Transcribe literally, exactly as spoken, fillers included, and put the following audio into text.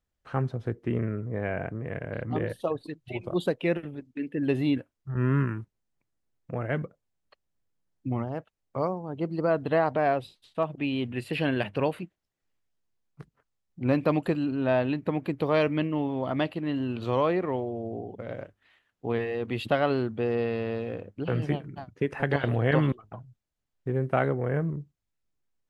خمسة وستين يعني ب- خمسة وستين بوصة. بوصة كيرف بنت اللذينة. امم مرعبة. مرعب. اه هجيب لي بقى دراع بقى يا صاحبي، بلاي ستيشن الاحترافي، اللي انت ممكن اللي انت ممكن تغير منه اماكن الزراير و... وبيشتغل ب لا أنت نسيت لا لا نسيت حاجة تحفة مهمة. تحفة. نسيت انت حاجة مهمة.